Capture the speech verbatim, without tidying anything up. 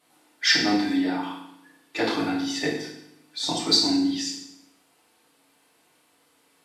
Chemin de Viard, quatre-vingt-dix-sept, cent soixante-dix.